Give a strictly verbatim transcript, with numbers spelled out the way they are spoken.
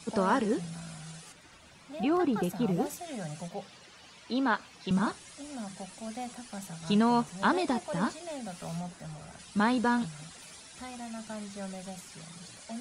ことある？料理できる？今、暇？今ここで高さが昨日雨だった？毎晩平らな感じを目指すようにして